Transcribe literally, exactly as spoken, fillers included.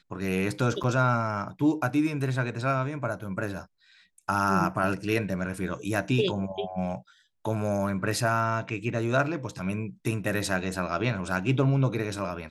Porque esto es cosa, tú, a ti te interesa que te salga bien para tu empresa, a- para el cliente me refiero, y a ti Sí, como, como empresa que quiere ayudarle, pues también te interesa que salga bien. O sea, aquí todo el mundo quiere que salga bien.